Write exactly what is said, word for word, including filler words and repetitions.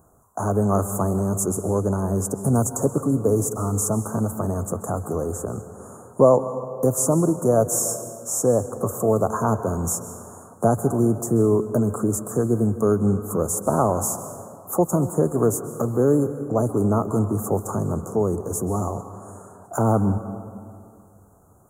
having our finances organized, and that's typically based on some kind of financial calculation. Well, if somebody gets sick before that happens, that could lead to an increased caregiving burden for a spouse. Full-time caregivers are very likely not going to be full-time employed as well. Um,